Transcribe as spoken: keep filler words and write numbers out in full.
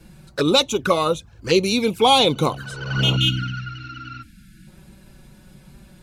electric cars, maybe even flying cars.